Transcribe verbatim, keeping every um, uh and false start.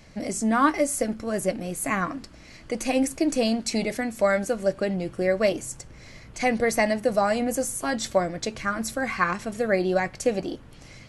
is not as simple as it may sound. The tanks contain two different forms of liquid nuclear waste. ten percent of the volume is a sludge form, which accounts for half of the radioactivity.